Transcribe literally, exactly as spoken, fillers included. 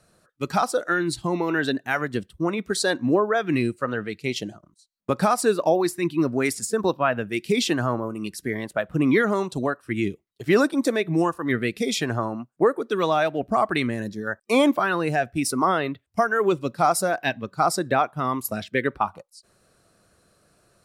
Vacasa earns homeowners an average of twenty percent more revenue from their vacation homes. Vacasa is always thinking of ways to simplify the vacation home owning experience by putting your home to work for you. If you're looking to make more from your vacation home, work with the reliable property manager, and finally have peace of mind, partner with Vacasa at vacasa dot com slash bigger pockets.